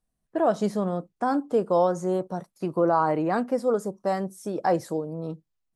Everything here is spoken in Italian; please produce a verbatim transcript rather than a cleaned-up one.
Però ci sono tante cose particolari, anche solo se pensi ai sogni.